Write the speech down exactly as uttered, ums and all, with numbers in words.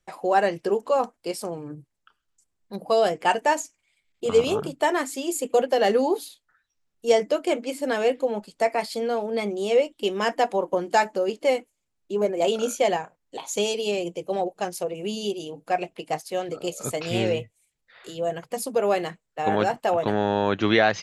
a jugar al truco, que es un, un juego de cartas, y de bien que Ajá. están así, se corta la luz, y al toque empiezan a ver como que está cayendo una nieve que mata por contacto, ¿viste? Y bueno, de ahí inicia la, la serie de cómo buscan sobrevivir y buscar la explicación de qué es esa Ok. nieve. Y bueno, está súper buena, la Como, verdad está buena. como lluvia